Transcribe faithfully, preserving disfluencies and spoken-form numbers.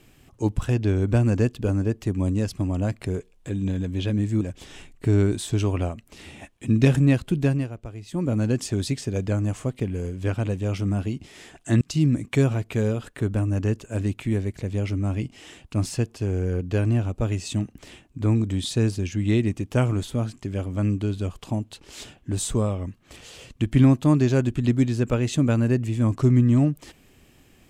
auprès de Bernadette. Bernadette témoignait à ce moment-là qu'elle ne l'avait jamais vu que ce jour-là. Une dernière, toute dernière apparition, Bernadette sait aussi que c'est la dernière fois qu'elle verra la Vierge Marie. Intime cœur à cœur que Bernadette a vécu avec la Vierge Marie dans cette euh, dernière apparition. Donc du seize juillet, il était tard le soir, c'était vers vingt-deux heures trente le soir. Depuis longtemps déjà, depuis le début des apparitions, Bernadette vivait en communion